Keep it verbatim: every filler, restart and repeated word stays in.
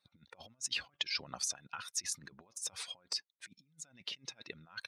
warum er sich heute schon auf seinen achtzigsten Geburtstag freut, wie ihn seine Kindheit im Nachkriegsdeutschland